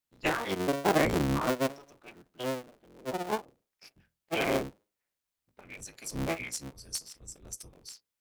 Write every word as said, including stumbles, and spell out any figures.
Ya, y no para ir, ¿no? Al rato tocar el play, pero parece que son buenísimos esos, los de las tubos.